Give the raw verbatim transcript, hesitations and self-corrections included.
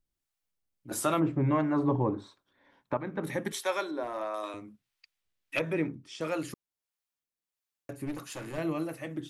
بس انا مش من نوع الناس ده خالص. طب انت بتحب تشتغل آه، تحب ريم- تشتغل شغل في بيتك شغال، ولا تحب